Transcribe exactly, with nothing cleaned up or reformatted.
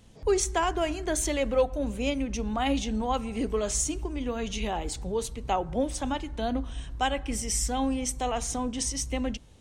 O Estado ainda celebrou convênio de mais de nove vírgula cinco milhões de reais com o Hospital Bom Samaritano para aquisição e instalação de sistema de